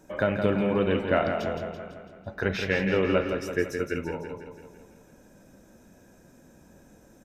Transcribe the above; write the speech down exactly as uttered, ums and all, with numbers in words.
accanto al muro del carcere, accrescendo la tristezza dell'uomo.